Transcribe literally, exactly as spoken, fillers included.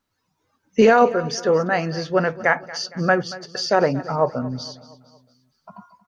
The album still remains as one of Gackt's most selling albums.